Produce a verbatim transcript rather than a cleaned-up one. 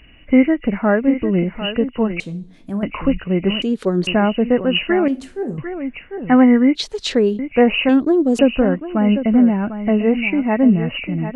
Peter could hardly Peter believe his good fortune, and went quickly to see for himself if it was really true. Really true. And when he reached the tree, there certainly was a bird flying in and out as if she had a nest in it.